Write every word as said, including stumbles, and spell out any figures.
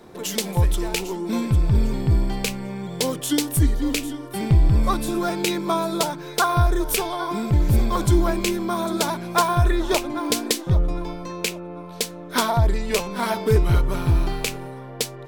Ojúmọ́tò ojú ti rí, ojú ẹni máa la àrítọ́, ojú ẹni máa la àríyọ̀, àríyọ̀ àgbẹ̀ bàbá.